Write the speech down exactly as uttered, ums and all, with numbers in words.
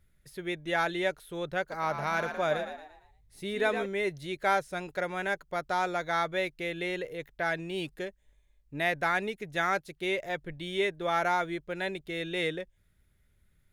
विश्वविद्यालयक शोधक आधार पर, सीरममे जीका सङ्क्रमणक पता लगाबय लेल एकटा नीक, नैदानिक जाँच के एफडीए द्वारा विपणन के लेल।